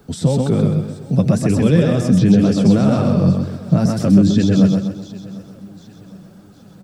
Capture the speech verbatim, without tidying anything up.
On sent qu'on va passer le relais, hein, cette génération-là, euh, ah, cette fameuse génération.